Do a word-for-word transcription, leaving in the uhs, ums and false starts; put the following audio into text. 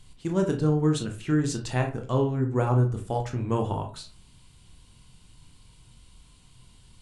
He led the Delawares in a furious attack that utterly routed the faltering Mohawks.